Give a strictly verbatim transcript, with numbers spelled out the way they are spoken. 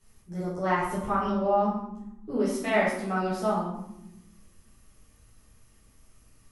Little glass upon the wall, who is fairest among us all?